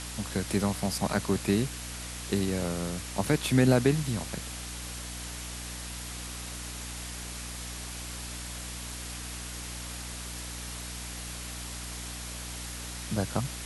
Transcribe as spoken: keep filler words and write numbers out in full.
Donc euh, tes enfants sont à côté et euh, en fait tu mènes la belle vie en fait. D'accord.